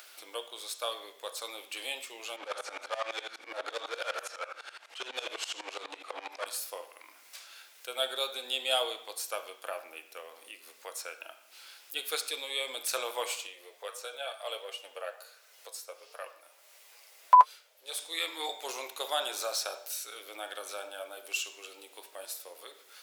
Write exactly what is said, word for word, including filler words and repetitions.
W tym roku zostały wypłacone w dziewięciu urzędach centralnych nagrody R C, czyli najwyższym urzędnikom państwowym. Te nagrody nie miały podstawy prawnej do ich wypłacenia. Nie kwestionujemy celowości ich wypłacenia, ale właśnie brak podstawy prawnej. Wnioskujemy o uporządkowanie zasad wynagradzania najwyższych urzędników państwowych.